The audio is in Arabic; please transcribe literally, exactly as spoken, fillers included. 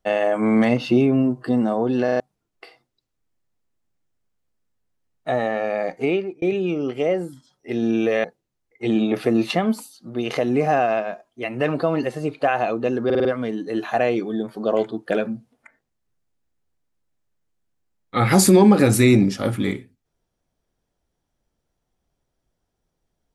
آه ماشي، ممكن اقول لك. آه ايه ايه الغاز اللي, اللي في الشمس بيخليها، يعني ده المكون الاساسي بتاعها، او ده اللي بيعمل الحرايق والانفجارات والكلام ده؟ انا حاسس ان هم غازين، مش عارف ليه.